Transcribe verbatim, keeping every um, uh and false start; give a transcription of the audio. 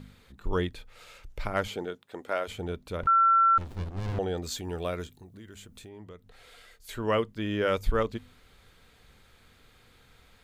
Great, passionate, compassionate, uh, not only on the senior leadership team, but throughout the uh, throughout the